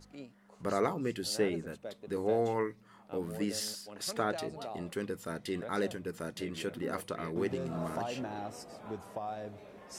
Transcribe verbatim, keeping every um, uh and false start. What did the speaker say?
But allow me to say that the whole of this started in twenty thirteen, early twenty thirteen, shortly after our wedding in March. Five masks with five